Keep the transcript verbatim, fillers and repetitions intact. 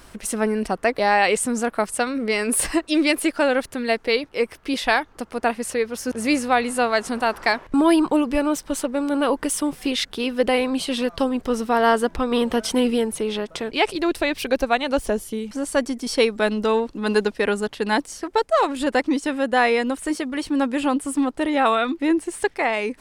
wypisywanie notatek. Ja jestem wzrokowcem, więc im więcej kolorów, tym lepiej. Jak piszę, to potrafię sobie po prostu zwizualizować notatkę. Moim ulubionym sposobem na naukę są fiszki. Wydaje mi się, że to mi pozwala zapamiętać najwięcej rzeczy. Jak idą Twoje przygotowania do sesji? W zasadzie dzisiaj będą, będę dopiero zaczynać. Chyba dobrze, tak mi się wydaje. No w sensie byliśmy na bieżąco z materiałem, więc jest okej.